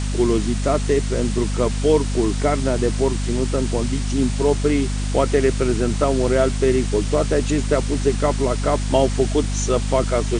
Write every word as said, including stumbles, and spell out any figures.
periculozitate, pentru că porcul, carnea de porc ținută în condiții improprii, poate reprezenta un real pericol. Toate acestea puse cap la cap m-au făcut să fac asociația.